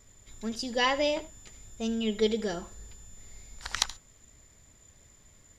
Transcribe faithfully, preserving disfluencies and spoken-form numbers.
Once you got it, then you're good to go.